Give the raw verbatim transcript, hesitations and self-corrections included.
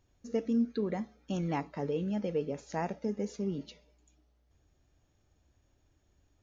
de pintura en la Academia de Bellas Artes de Sevilla.